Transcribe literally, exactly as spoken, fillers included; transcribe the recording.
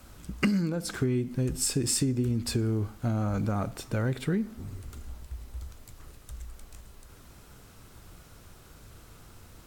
let's create, let's cd into uh, that directory.